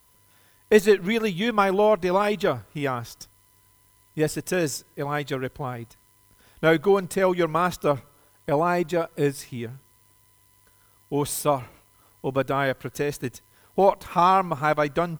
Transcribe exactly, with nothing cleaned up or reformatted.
"Is it really you, my lord Elijah?" he asked. "Yes, it is," Elijah replied. "Now go and tell your master, Elijah is here." "Oh, sir," Obadiah protested, "what harm have I done